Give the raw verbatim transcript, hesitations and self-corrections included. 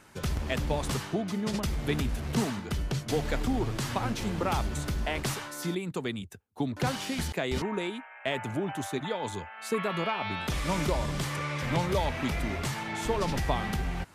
Et post pugnum venit tung, vocatur pancin bravus, ex silento venit, cum calceis cae rulei, et vultus serioso, sed adorabili, non dormit, non loquitur, solum pang,